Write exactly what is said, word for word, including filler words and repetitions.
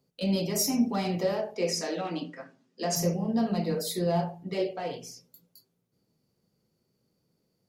En ella se encuentra Tesalónica, la segunda mayor ciudad del país.